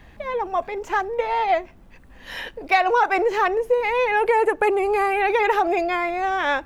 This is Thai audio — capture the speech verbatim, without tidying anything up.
แกลงมาเป็นฉันเด้แกลงมาเป็นฉันสิแล้วแกจะเป็นยังไงแล้วแกจะทำยังไงอะ